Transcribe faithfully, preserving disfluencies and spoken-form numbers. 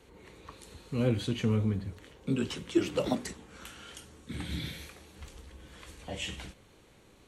Elif'e kömək edim. Götürüb gir damatı. Həşit.